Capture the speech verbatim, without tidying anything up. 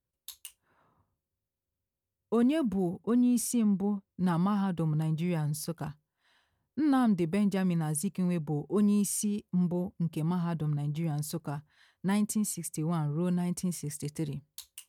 Onye bụ onyeisi mbụ na Mahadum Nigeria Nsụka? Nnamdi Benjamin Azikiwe bụ onyeisi mbụ nke Mahadum Nigeria Nsụka nineteen sixty-one ruo nineteen sixty-three.